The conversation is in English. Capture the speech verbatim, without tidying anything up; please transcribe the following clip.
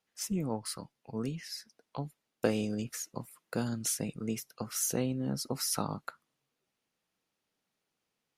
See also List of bailiffs of Guernsey, List of seigneurs of Sark.